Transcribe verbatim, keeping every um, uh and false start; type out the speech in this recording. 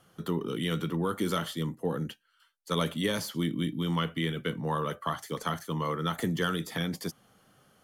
that the, you know, that the work is actually important. So like, yes, we, we, we might be in a bit more like practical, tactical mode, and that can generally tend to